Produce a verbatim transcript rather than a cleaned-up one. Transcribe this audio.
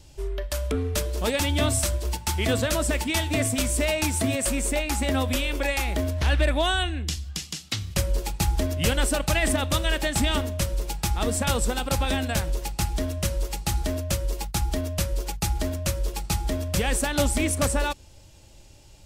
Oigan, niños, y nos vemos aquí el dieciséis, dieciséis de noviembre. Albert One. Y una sorpresa, pongan atención. Abusados con la propaganda. Ya están los discos a la...